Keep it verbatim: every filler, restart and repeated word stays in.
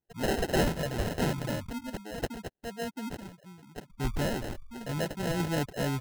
Okay, and that's what I